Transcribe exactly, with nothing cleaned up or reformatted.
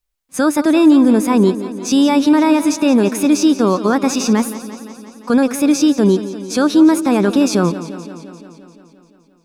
操作トレーニングの際に シーアイ ヒマラヤズ指定の Excel シートをお渡しします。この Excel シートに商品マスターやロケーション、